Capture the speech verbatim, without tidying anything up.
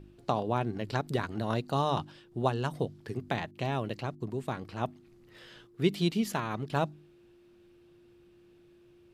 ต่อวันนะครับอย่างน้อยก็วันละ หกถึงแปด แก้วนะครับคุณผู้ฟังครับวิธีที่สามครับ